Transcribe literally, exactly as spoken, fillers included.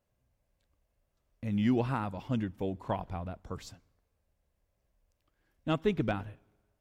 and you will have a hundredfold crop out of that person. Now think about it.